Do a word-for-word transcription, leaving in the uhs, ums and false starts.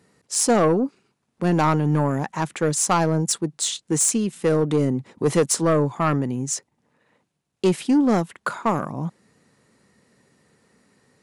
"So," went on Honora after a silence which the sea filled in with its low harmonies, "if you loved Carl..."